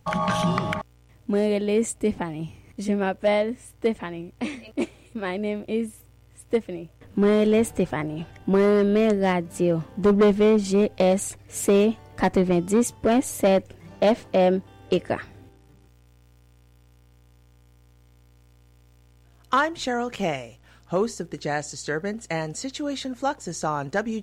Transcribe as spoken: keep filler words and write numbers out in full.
Moi, Stephanie. Je m'appelle Stephanie. My name is Stephanie. Moi, Stephanie. Moi, mes radio W G S C quatre-vingt-dix point sept F M Eka. I'm Cheryl Kay, host of the Jazz Disturbance and Situation Fluxus on W